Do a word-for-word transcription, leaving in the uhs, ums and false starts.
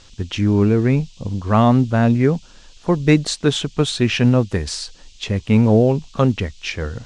The jewelry of grand value forbids the supposition of this, checking all conjecture.